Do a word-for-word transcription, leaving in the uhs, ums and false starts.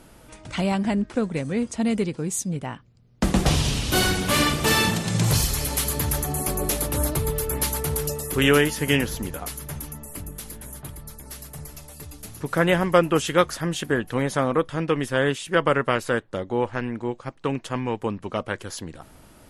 다양한 프로그램을 전해드리고 있습니다. 브이오에이 세계뉴스입니다. 북한이 한반도 시각 삼십 일 동해상으로 탄도미사일 십여 발을 발사했다고 한국합동참모본부가 밝혔습니다.